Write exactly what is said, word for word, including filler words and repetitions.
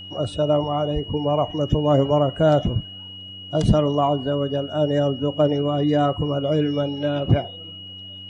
السلام عليكم ورحمة الله وبركاته. أسأل الله عز وجل أن يرزقني وإياكم العلم النافع